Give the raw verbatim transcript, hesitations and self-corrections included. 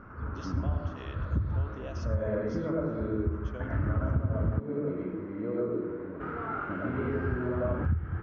dismounted and told the escort to return.